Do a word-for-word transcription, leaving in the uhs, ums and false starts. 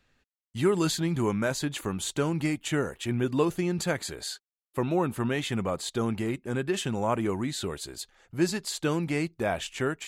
You're listening to a message from Stonegate Church in Midlothian, Texas. For more information about Stonegate and additional audio resources, visit stonegate dash church